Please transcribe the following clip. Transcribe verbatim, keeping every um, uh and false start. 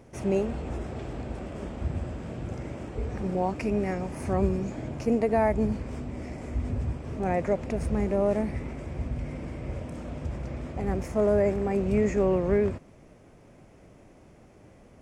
It's me. I'm walking now from kindergarten where I dropped off my daughter, and I'm following my usual route.